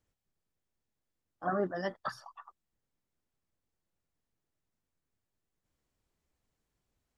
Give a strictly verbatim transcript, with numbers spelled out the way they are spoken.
Ah oui, bah là,